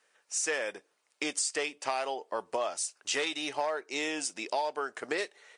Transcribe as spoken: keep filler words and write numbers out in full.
said it's state title or bust. J D. Hart is the Auburn commit.